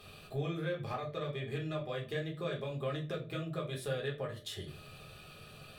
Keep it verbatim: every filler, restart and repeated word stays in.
ସ୍କୁଲରେ ଭାରତର ବିଭିନ୍ନ ବୈଜ୍ଞାନିକ ଏବଂ ଗଣିତଜ୍ଞଙ୍କ ବିଷୟରେ ପଢ଼ିଛି ।